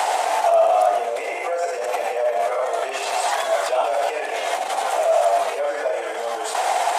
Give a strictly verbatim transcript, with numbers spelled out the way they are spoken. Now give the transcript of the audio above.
Uh, you know, any president can have incredible visions. John F. Kennedy, uh, everybody remembers